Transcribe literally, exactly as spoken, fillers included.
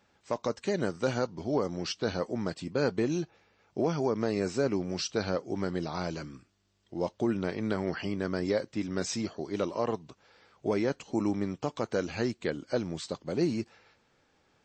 فقد كان الذهب هو مشتهى أمة بابل، وهو ما يزال مشتهى أمم العالم. وقلنا إنه حينما يأتي المسيح إلى الأرض ويدخل منطقة الهيكل المستقبلي،